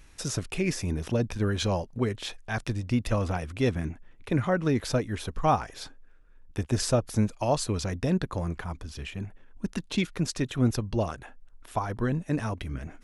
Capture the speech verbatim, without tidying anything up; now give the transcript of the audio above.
Analysis of casein has led to the result which, after the details I have given, can hardly excite your surprise, that this substance also is identical in composition with the chief constituents of blood, fibrin and albumin.